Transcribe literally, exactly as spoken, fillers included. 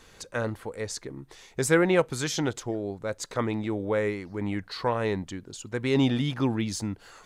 and for Eskom. Is there any opposition at all that's coming your way when you try and do this? Would there be any legal reason